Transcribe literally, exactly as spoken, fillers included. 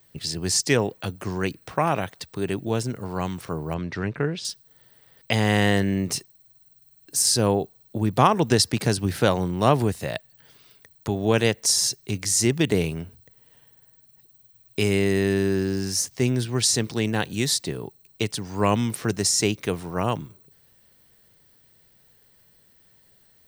because it was still a great product, but it wasn't a rum for rum drinkers. And so we bottled this because we fell in love with it. But what it's exhibiting is things we're simply not used to. It's rum for the sake of rum.